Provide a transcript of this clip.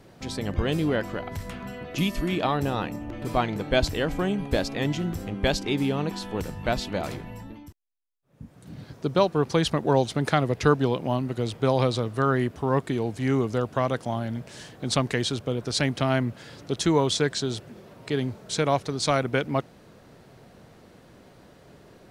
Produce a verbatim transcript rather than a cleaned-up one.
Purchasing a brand new aircraft. G three R nine, combining the best airframe, best engine, and best avionics for the best value. The belt replacement world's been kind of a turbulent one because Bell has a very parochial view of their product line in some cases, but at the same time, the two oh six is getting set off to the side a bit. Much